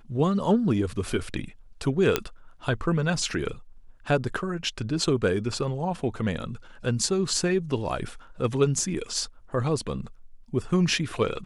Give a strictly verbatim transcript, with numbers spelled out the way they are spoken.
One only of the fifty, to wit, Hypermnestra, had the courage to disobey this unlawful command, and so saved the life of Lynceus, her husband, with whom she fled.